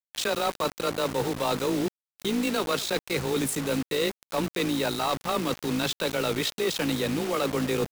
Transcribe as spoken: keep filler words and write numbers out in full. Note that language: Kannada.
ಅಕ್ಷರ ಪತ್ರದ ಬಹುಭಾಗವು ಹಿಂದಿನ ವರ್ಷಕ್ಕೆ ಹೋಲಿಸಿದಂತೆ ಕಂಪನಿಯ ಲಾಭ ಮತ್ತು ನಷ್ಟಗಳ ವಿಶ್ಲೇಷಣೆಯನ್ನು ಒಳಗೊಂಡಿರುತ್ತದೆ.